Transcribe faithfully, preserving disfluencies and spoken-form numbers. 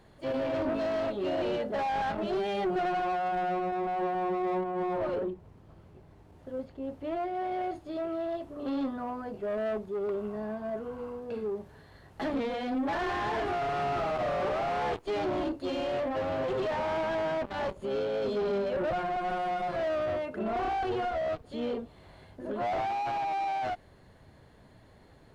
синею долиной. Строчки перстеней иной день на ру, день на ру, теники я посеиваю, гною тень.